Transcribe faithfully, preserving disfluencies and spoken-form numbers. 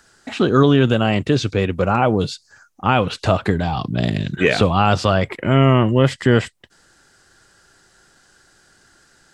actually earlier than I anticipated, but I was I was tuckered out, man. Yeah. So I was like, uh, let's just